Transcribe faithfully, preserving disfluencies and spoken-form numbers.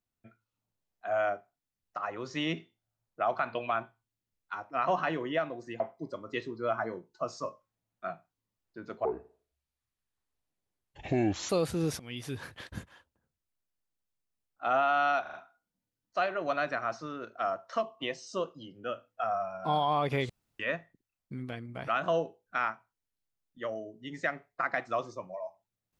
呃，打游戏，然后看动漫啊，然后还有一样东西不怎么接触，就是还有特色啊，就这块。特色是什么意思？呃，在日文来讲，它是呃特别摄影的呃哦 ，OK， 耶，明白明白。然后啊，有印象大概知道是什么咯。